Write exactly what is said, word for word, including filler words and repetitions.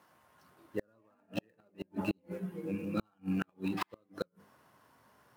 yarabanje abibwira umwana witwaga